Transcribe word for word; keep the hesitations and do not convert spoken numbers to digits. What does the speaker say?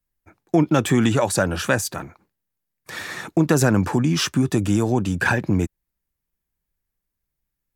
Und natürlich auch seine Schwestern. Unter seinem Pulli spürte Gero die kalten Metall